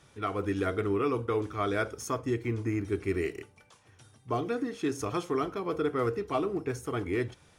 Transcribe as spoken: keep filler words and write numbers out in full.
නවදිල්ල අගනුවර ලොක්ඩවුන් කාලයත් සතියකින් දීර්ඝ කෙරේ. බංග්ලාදේශයේ සහ ශ්‍රී ලංකාව අතර පැවති පළමු ටෙස්ට් තරගයේ